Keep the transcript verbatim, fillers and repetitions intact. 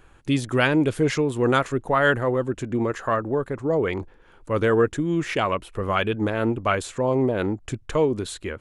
These grand officials were not required, however, to do much hard work at rowing, for there were two shallops provided, manned by strong men, to tow the skiff,